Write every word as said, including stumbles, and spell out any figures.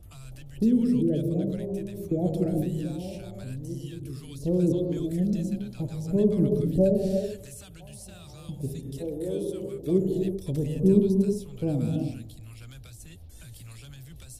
a débuté aujourd'hui afin de collecter des fonds contre le V I H, maladie toujours aussi présente mais occultée ces deux dernières années par le Covid. Les Sables du Sahara ont fait quelques heureux parmi les propriétaires de stations de lavage qui n'ont jamais passé, qui n'ont jamais vu passer